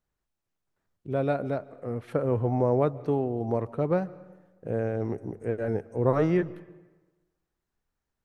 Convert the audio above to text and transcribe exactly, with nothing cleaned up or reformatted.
لا لا لا، ف- هم ودوا مركبة، آه، م- يعني قريب.